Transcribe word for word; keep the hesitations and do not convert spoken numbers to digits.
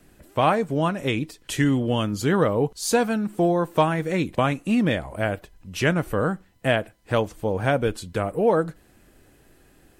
five one eight, two one zero, seven four five eight by email at jennifer at healthful habits dot org